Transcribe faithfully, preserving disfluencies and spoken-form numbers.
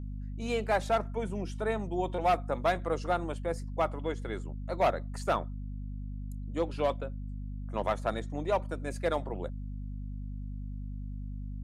e encaixar depois um extremo do outro lado também para jogar numa espécie de quatro dois três um. Agora, questão. Diogo Jota, que não vai estar neste Mundial, portanto nem sequer é um problema.